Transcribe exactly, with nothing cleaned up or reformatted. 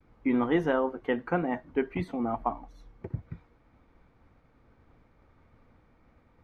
Une réserve qu'elle connaît depuis son enfance.